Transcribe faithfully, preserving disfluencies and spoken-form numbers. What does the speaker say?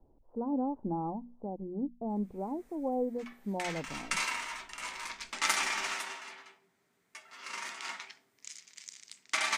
"Slide off now," said he, and drive away the smaller boy.